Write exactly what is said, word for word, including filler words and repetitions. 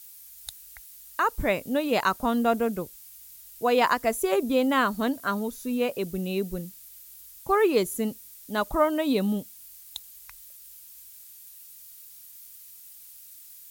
Apre no ye akondododo. Wɔyɛ akɛse ebien a hɔn ahosu yɛ ebunebun. Koro yɛ sin, na koro no yɛ mu.